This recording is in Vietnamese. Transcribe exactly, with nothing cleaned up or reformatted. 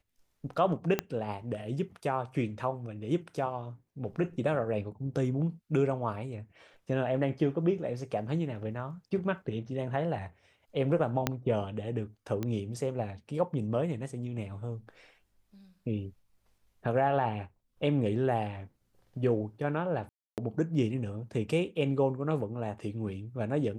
có mục đích là để giúp cho truyền thông và để giúp cho mục đích gì đó rõ ràng của công ty muốn đưa ra ngoài vậy. Cho nên là em đang chưa có biết là em sẽ cảm thấy như nào về nó. Trước mắt thì em chỉ đang thấy là em rất là mong chờ để được thử nghiệm xem là cái góc nhìn mới này nó sẽ như nào hơn. Ừ. Thì thật ra là em nghĩ là dù cho nó là mục đích gì đi nữa thì cái end goal của nó vẫn là thiện nguyện, và nó vẫn